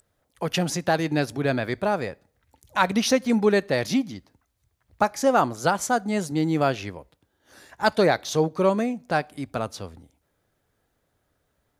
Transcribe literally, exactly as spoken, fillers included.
o čem si tady dnes budeme vyprávět, a když se tím budete řídit, pak se vám zásadně změní váš život. A to jak soukromý, tak i pracovní.